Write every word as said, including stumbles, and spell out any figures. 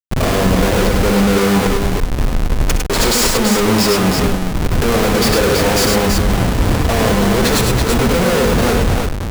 Um, it has been it's just amazing doing this dedication. Um, which is, it's been a